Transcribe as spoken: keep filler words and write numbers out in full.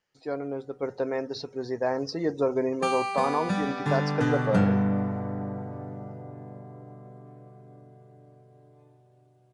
Gestionen el Departament de la Presidència i els organismes autònoms i entitats que el depenen.